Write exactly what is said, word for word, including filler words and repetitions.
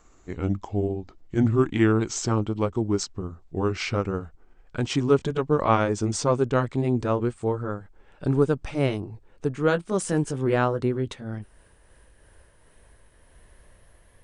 and cold. In her ear it sounded like a whisper or a shudder, and she lifted up her eyes and saw the darkening dell before her, and with a pang, the dreadful sense of reality returned.